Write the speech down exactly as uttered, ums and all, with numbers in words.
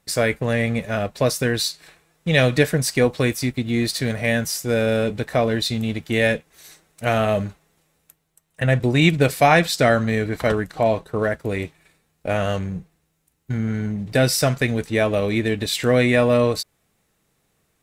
cycling. Uh, plus there's, you know, different skill plates you could use to enhance the, the colors you need to get. Um, and I believe the five-star move, if I recall correctly, um, mm, does something with yellow. Either destroy yellow,